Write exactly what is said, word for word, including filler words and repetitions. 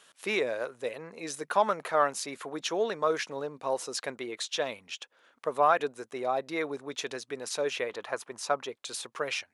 Fear, then, is the common currency for which all emotional impulses can be exchanged, provided that the idea with which it has been associated has been subject to suppression.